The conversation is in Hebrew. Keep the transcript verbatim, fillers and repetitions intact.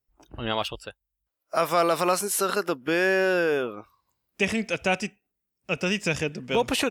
אני ממש רוצה. אבל, אבל אז נצטרך לדבר. טכנית, אתה, אתה תצטרך לדבר. בוא פשוט,